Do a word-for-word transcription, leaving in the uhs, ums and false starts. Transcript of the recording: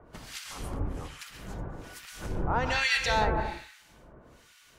I know you died.